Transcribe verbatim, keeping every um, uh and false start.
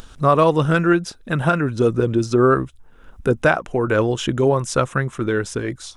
Not all the hundreds and hundreds of them deserved that that poor devil should go on suffering for their sakes.